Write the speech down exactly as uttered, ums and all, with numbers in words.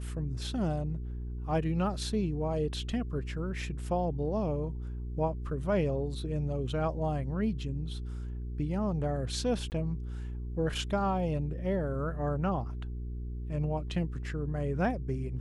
from the sun, I do not see why its temperature should fall below what prevails in those outlying regions beyond our system where sky and air are not. And what temperature may that be in